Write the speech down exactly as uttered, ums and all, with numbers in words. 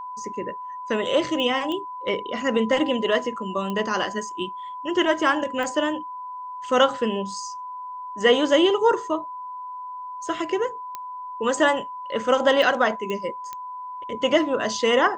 كده. فمن الاخر يعني احنا بنترجم دلوقتي الكومباوندات على اساس ايه؟ ان انت دلوقتي عندك مثلا فراغ في النص زيه زي الغرفة، صح كده؟ ومثلا الفراغ ده ليه اربع اتجاهات، اتجاه بيبقى الشارع